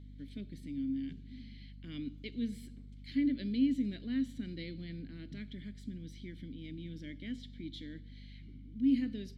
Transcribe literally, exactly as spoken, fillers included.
for focusing on that. Um, it was kind of amazing that last Sunday when uh, Doctor Huxman was here from E M U as our guest preacher, we had those